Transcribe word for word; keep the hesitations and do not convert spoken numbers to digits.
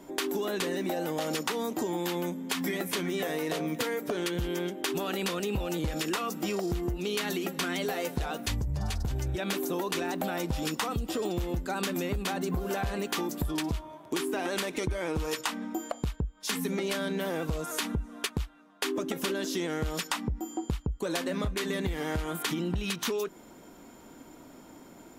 Gold them yellow and a go cool. Great for me, I them purple. Money, money, money, yeah, me love you. Me, I live my life, dog. Yeah, me so glad my dream come true. Cause me remember the bulla and the cup too. We style make a girl wet. She see me and nervous. Pocket full of sheer. Well, of them a billionaire. Skin bleach out.